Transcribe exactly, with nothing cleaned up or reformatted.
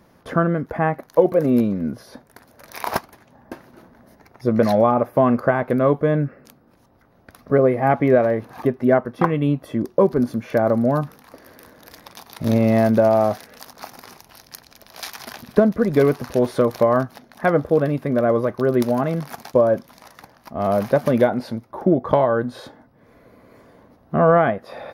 tournament pack openings. These have been a lot of fun cracking open. Really happy that I get the opportunity to open some Shadowmoor. And uh, done pretty good with the pulls so far. Haven't pulled anything that I was like really wanting, but uh, definitely gotten some cool cards. Alright,